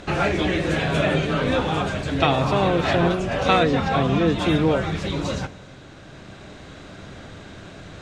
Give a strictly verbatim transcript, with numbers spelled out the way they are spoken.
打造生态产业聚落。